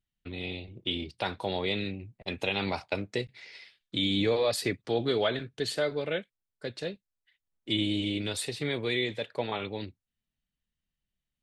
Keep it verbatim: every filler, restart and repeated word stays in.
eh, y están como bien, entrenan bastante. Y yo hace poco igual empecé a correr, ¿cachai? Y no sé si me podría dar como algún